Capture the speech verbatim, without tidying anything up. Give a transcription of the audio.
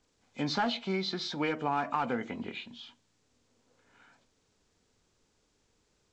In such cases, we apply other conditions.